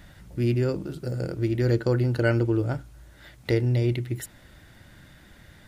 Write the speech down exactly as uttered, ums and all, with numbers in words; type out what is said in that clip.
video video recording කරන්න පුළුවන් ten eighty pixel